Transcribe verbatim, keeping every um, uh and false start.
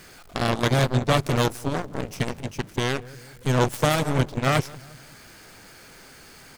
Uh, like happened in Duck in oh four, won a championship there. In oh five, we went to Nashville.